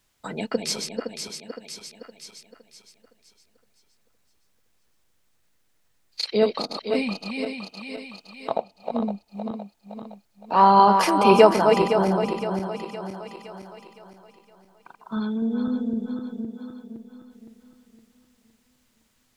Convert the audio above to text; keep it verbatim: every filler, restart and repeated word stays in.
아니야, 그치, 그치, 그치, 그치. 체육과라고 해. 아, 큰 대기업은 아니고. 아,